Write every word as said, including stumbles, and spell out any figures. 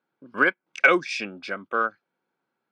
Rip Ocean Jumper.